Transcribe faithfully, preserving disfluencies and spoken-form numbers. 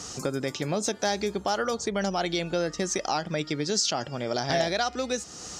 को तो देखने मिल सकता है, क्योंकि पैराडॉक्स इवेंट हमारे गेम का छह से आठ मई के बीच स्टार्ट होने वाला है। अगर आप लोग इस